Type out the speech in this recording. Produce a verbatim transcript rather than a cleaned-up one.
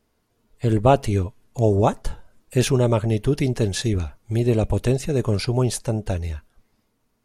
El vatio, o watt, es una magnitud intensiva, mide la potencia de consumo instantánea.